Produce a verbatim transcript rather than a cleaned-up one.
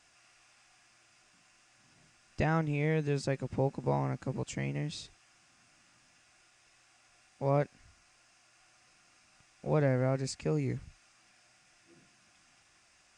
Down here, there's like a Pokeball and a couple trainers. What? Whatever, I'll just kill you.